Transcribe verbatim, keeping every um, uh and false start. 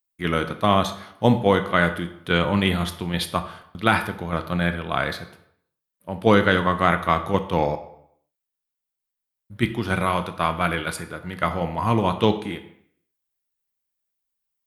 henkilöitä taas, on poikaa ja tyttöä, on ihastumista, mutta lähtökohdat on erilaiset. On poika, joka karkaa kotoa, pikkusen raotetaan välillä sitä, että mikä homma, haluaa toki